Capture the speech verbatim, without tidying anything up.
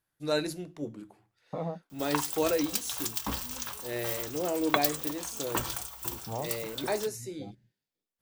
funcionalismo público. Uhum. Mas fora isso, é, não é um lugar interessante. É, mas assim,